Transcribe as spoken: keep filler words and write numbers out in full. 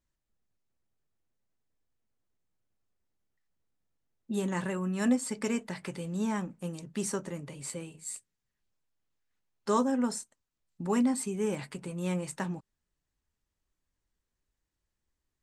Y en las reuniones secretas que tenían en el piso treinta y seis, todas las buenas ideas que tenían estas mujeres